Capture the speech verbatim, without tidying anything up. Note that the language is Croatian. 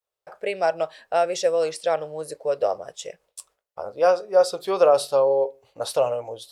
primarno a, više voliš stranu muziku od domaće? Ja, ja sam ti odrastao na stranoj muzici.